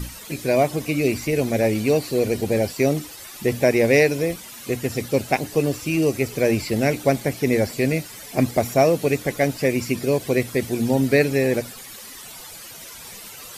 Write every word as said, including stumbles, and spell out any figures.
el trabajo que ellos hicieron maravilloso de recuperación de esta área verde, de este sector tan conocido que es tradicional. Cuántas generaciones han pasado por esta cancha de bicicross, por este pulmón verde de la...